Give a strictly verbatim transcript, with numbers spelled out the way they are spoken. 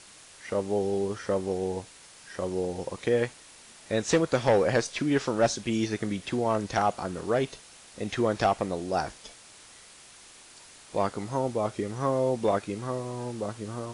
shovel, shovel, shovel, okay. And same with the hoe. It has two different recipes. It can be two on top on the right and two on top on the left. Block him hoe, block him hoe, block him hoe, block him hoe.